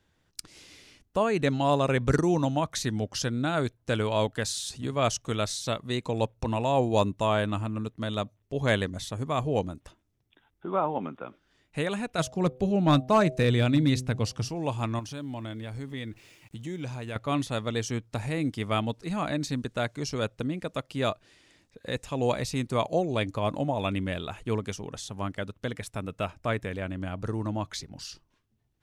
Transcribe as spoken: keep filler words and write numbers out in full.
Taidemaalari Bruno Maximuksen näyttely aukesi Jyväskylässä viikonloppuna lauantaina. Hän on nyt meillä puhelimessa. Hyvää huomenta. Hyvää huomenta. Hei, lähdetään kuule puhumaan taiteilijanimistä, koska sullahan on semmoinen ja hyvin jylhä ja kansainvälisyyttä henkivää, mutta ihan ensin pitää kysyä, että minkä takia et halua esiintyä ollenkaan omalla nimellä julkisuudessa, vaan käytät pelkästään tätä taiteilijanimeä Bruno Maximus?